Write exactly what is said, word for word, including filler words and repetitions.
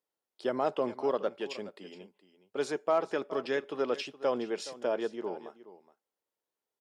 chiamato ancora da Piacentini, prese parte al progetto della città universitaria di Roma.